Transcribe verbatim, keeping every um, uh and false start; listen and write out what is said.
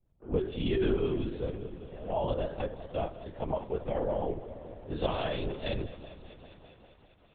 with hues and, and all of that type of stuff to come up with our own design. And